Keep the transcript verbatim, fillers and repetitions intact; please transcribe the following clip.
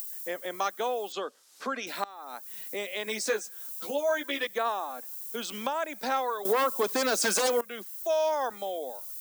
and, and my goals are pretty high. And, and he says, glory be to God, whose mighty power at work within us is able to do far more